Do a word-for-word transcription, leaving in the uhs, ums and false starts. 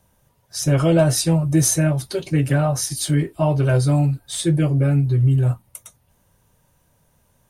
Ces relations desservent toutes les gares situées hors de la zone suburbaine de Milan.